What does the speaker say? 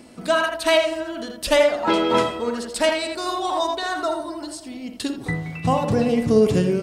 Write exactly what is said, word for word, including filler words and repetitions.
Got a tale to tell. Oh, just take a walk down lonely street to Heartbreak Hotel.